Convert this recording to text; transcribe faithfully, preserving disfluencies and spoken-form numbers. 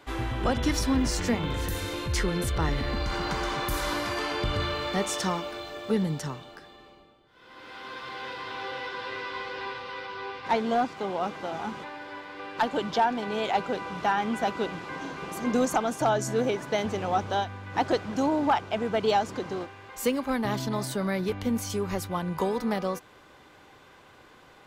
What gives one strength to inspire? Let's talk Women Talk. I love the water. I could jump in it, I could dance, I could do somersaults, do headstands in the water. I could do what everybody else could do. Singapore national swimmer Yip Pin Siew has won gold medals